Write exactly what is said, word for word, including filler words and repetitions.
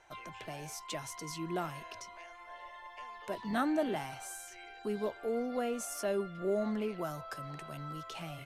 the place just as you liked. But nonetheless, we were always so warmly welcomed when we came.